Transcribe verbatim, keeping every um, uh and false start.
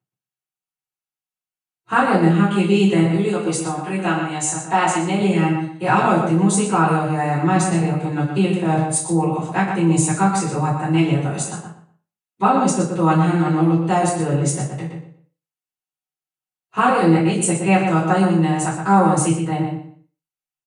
Harjanne haki viiteen yliopistoon Britanniassa, pääsi neljään ja aloitti musikaaliohjaajan maisteriopinnot Guildford School of Actingissa kaksituhattaneljätoista. Valmistuttuaan hän on ollut täystyöllistetty. Harjanne itse kertoo tajunneensa kauan sitten,